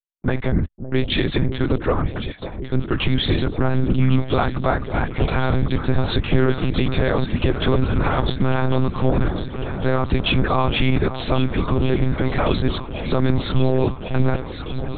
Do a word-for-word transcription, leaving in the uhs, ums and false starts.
Megan reaches into the trunk and produces a brand new black backpack and hands it to her security details to get to an unhoused man on the corner. They are teaching Archie that some people live in big houses, some in small, and that's